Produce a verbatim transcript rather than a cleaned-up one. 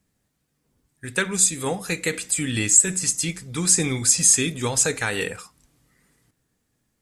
Le tableau suivant récapitule les statistiques d'Ousseynou Cissé durant sa carrière.